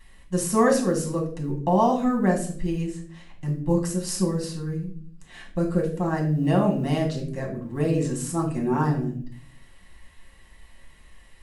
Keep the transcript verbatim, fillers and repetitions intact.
The sorceress looked through all her recipes and books of sorcery, but could find no magic that would raise a sunken island.